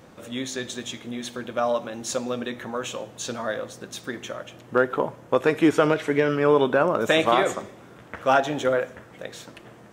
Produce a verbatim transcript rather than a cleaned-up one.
usage that you can use for development, some limited commercial scenarios that's free of charge. Very cool. Well, thank you so much for giving me a little demo. This is awesome. Thank you. Glad you enjoyed it. Thanks.